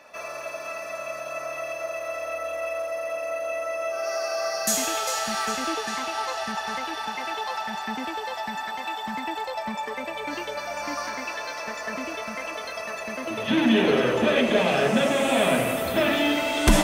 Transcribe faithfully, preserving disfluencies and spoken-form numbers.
Junior playing guy number one.